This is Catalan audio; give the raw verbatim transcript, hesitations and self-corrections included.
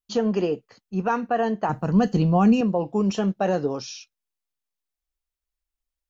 d'origen grec i va emparentar per matrimoni amb alguns emperadors.